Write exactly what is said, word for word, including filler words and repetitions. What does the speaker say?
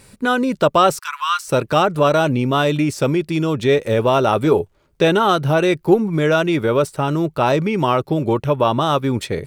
ઘટનાની તપાસ કરવા, સરકાર દ્વારા નિમાયેલી સમિતિનો જે અહેવાલ આવ્યો, તેના આધારે કુંભ મેળાની વ્યવસ્થાનું કાયમી માળખું ગોઠવવામાં આવ્યું છે.